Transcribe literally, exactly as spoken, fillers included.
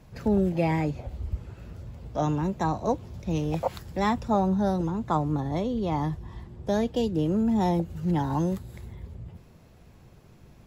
Thuôn dài. Còn mãng cầu Úc thì lá thon hơn mãng cầu Mễ và tới cái điểm nhọn